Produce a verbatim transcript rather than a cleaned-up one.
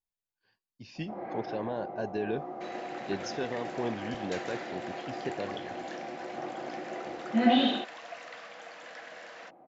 Ici, contrairement à Adele, les différents points de vue d'une attaque sont écrits séparément. Oui.